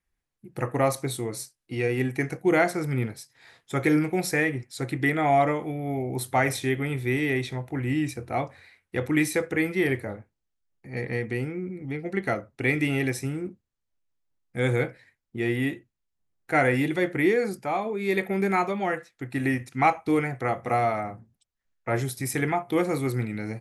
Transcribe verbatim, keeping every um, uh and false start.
pra curar as pessoas. E aí ele tenta curar essas meninas. Só que ele não consegue. Só que bem na hora o- os pais chegam e vê, aí chama a polícia e tal. E a polícia prende ele, cara. É, é bem, bem complicado. Prendem ele assim. Aham. E aí, cara, aí ele vai preso e tal. E ele é condenado à morte. Porque ele matou, né? Pra, pra, pra justiça, ele matou essas duas meninas, né?